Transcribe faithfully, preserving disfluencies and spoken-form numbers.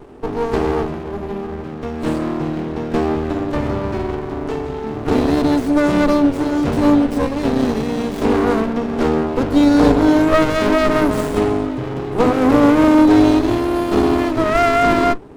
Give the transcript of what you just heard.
It is not until temptation, but deliver us from evil.